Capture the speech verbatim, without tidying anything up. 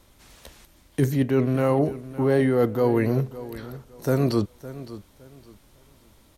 If you don't know where you are going, then the